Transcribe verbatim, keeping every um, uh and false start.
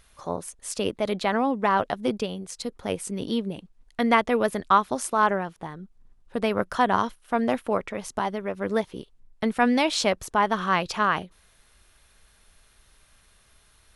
chronicles state that a general rout of the Danes took place in the evening, and that there was an awful slaughter of them, for they were cut off from their fortress by the river Liffey, and from their ships by the high tide.